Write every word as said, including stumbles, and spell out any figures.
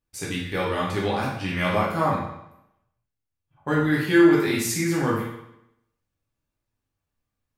city p l roundtable at gmail dot com. All right, we're here with a season review.